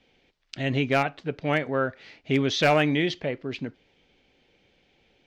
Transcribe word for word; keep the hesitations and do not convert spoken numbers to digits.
And he got to the point where he was selling newspapers.